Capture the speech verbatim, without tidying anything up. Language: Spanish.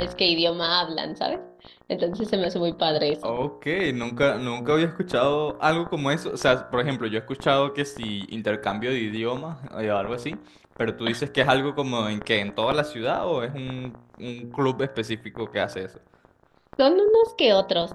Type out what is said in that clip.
es qué idioma hablan, ¿sabes? Entonces se me hace muy padre eso. Ok, nunca, nunca había escuchado algo como eso. O sea, por ejemplo, yo he escuchado que si intercambio de idiomas o algo así, pero tú dices que es algo como en que en toda la ciudad o es un, un club específico que hace eso. Son unos que otros.